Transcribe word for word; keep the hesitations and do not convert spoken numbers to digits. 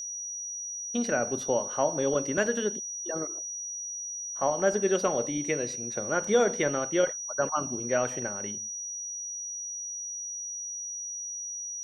听起来不错，好，没有问题。那这就是第一天了。好，那这个就算我第一天的行程。那第二天呢？第二天我在曼谷应该要去哪里？